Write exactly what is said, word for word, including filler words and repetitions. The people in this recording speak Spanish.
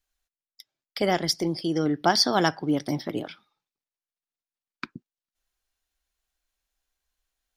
Queda restringido el paso a la cubierta inferior.